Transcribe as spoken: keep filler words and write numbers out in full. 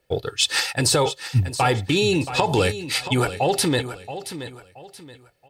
holders. And so, and so by being by public, being public, you ultimately, ultimately, ultimately